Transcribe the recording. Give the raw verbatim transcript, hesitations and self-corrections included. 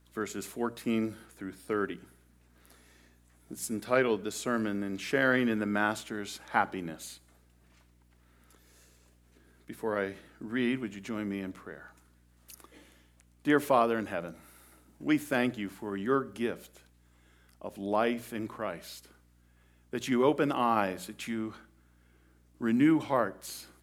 verses fourteen through thirty. It's entitled, this sermon, "In Sharing in the Master's Happiness." Before I read, would you join me in prayer? Dear Father in heaven, we thank you for your gift of life in Christ, that you open eyes, that you renew hearts,